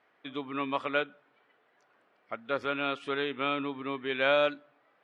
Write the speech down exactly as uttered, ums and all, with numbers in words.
بن مخلد حدثنا سليمان بن بلال